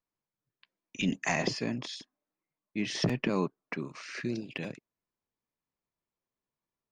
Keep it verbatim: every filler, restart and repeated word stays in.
In essence, it set out to fill the